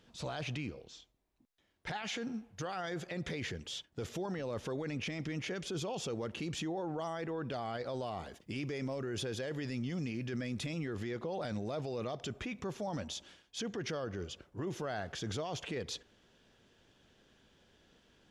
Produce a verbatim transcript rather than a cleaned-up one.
slash deals. Passion, drive, and patience. The formula for winning championships is also what keeps your ride or die alive. eBay Motors has everything you need to maintain your vehicle and level it up to peak performance. Superchargers, roof racks, exhaust kits,